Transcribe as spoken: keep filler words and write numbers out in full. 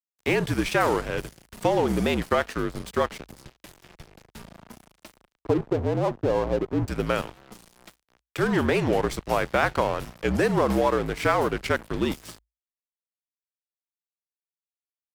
and to the shower head, following the manufacturer's instructions. Place the handheld shower head into the mount. Turn your main water supply back on, and then run water in the shower to check for leaks.